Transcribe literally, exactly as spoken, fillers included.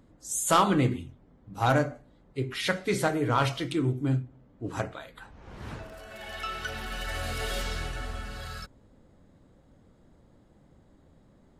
सामने भी भारत एक शक्तिशाली राष्ट्र के रूप में उभर पाएगा।